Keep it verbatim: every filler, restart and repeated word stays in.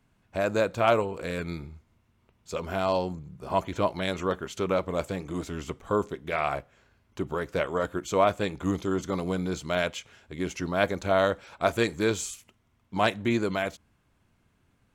had that title, and somehow the Honky Tonk Man's record stood up, and I think Gunther's the perfect guy to break that record. So I think Gunther is going to win this match against Drew McIntyre. I think this might be the match